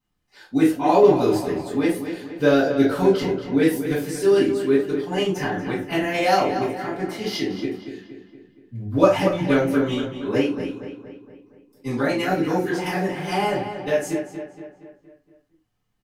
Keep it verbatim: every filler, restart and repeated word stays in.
With all of those things, with the the coaching, with the facilities, with the playing time, with N I L, with competition, with what have you done for me lately? And right now, the Gophers haven't had that